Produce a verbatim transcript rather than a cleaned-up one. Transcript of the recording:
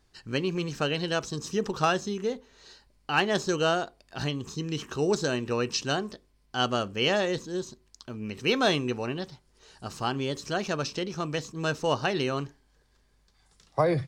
Wenn ich mich nicht verrechnet habe, sind es vier Pokalsiege. Einer ist sogar ein ziemlich großer in Deutschland. Aber wer es ist, mit wem er ihn gewonnen hat, erfahren wir jetzt gleich. Aber stell dich am besten mal vor. Hi Leon. Hi,